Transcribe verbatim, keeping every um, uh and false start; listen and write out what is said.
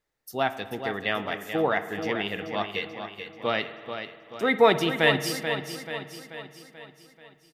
left. I think they were down by four after Jimmy hit a bucket. But three-point defense.